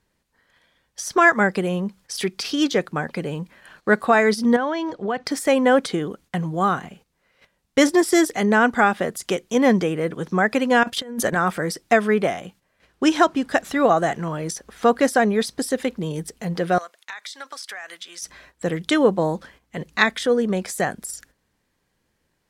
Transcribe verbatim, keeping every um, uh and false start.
Smart marketing, strategic marketing, requires knowing what to say no to and why. Businesses and nonprofits get inundated with marketing options and offers every day. We help you cut through all that noise, focus on your specific needs, and develop actionable strategies that are doable and actually make sense.